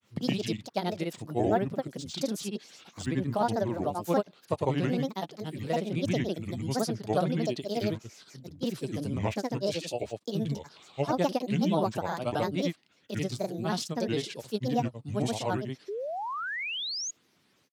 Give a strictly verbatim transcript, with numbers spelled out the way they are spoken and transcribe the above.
Egypt candidates for glory for constituency has been caught on the wrong foot for polling at an election meeting in the Muslim-dominated area in the northern edges of India. How can anyone try to believe it is the national dish of India, which already